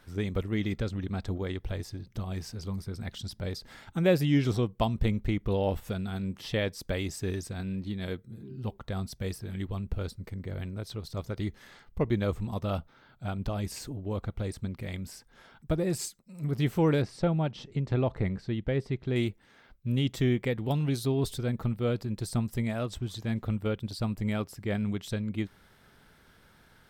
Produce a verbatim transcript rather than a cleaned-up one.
theme, but really it doesn't really matter where you place it, dice, as long as there's an action space. And there's the usual sort of bumping people off and, and shared spaces and, you know, lockdown spaces that only one person can go in, that sort of stuff that you probably know from other um, dice or worker placement games. But there's, with Euphoria, there's so much interlocking. So you basically need to get one resource to then convert into something else, which you then convert into something else again, which then gives